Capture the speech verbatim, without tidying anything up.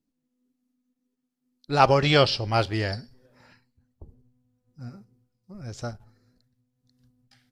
Laborioso, más bien. ¿Eh? Esa-